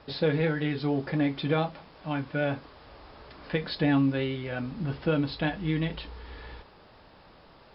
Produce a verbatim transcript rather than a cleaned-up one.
So here it is all connected up. I've uh, fixed down the, um, the thermostat unit.